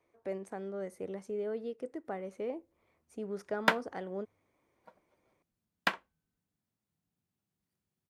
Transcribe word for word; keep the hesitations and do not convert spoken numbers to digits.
pensando decirle así de, oye, ¿qué te parece si buscamos algún